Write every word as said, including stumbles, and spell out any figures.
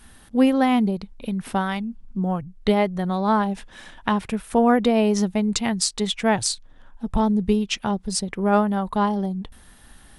We landed, in fine, more dead than alive, after four days of intense distress, upon the beach opposite Roanoke Island.